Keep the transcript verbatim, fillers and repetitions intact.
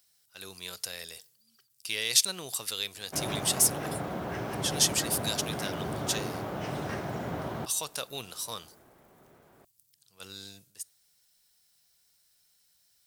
הלאומיות האלה. כי יש לנו חברים מהטיולים שעשינו בחו"ל. יש אנשים שנפגשנו איתנו, שפחות טעון, נכון. אבל